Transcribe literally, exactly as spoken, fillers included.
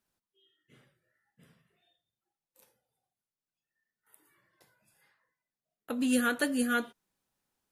अब यहाँ तक यहाँ